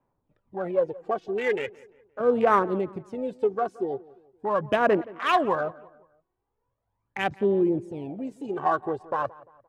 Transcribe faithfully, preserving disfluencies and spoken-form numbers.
where he has a crushed larynx early on, and it continues to wrestle for about an hour. Absolutely insane. We've seen hardcore spots